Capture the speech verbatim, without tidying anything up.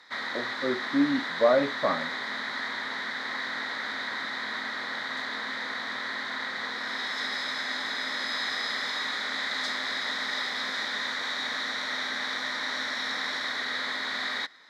offer free Wi-Fi.